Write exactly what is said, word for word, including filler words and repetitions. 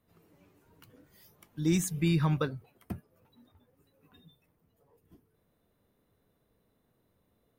Please be humble.